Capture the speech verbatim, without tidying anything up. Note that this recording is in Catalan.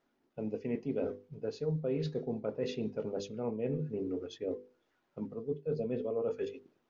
En definitiva, de ser un país que competeixi internacionalment en innovació, amb productes de més valor afegit.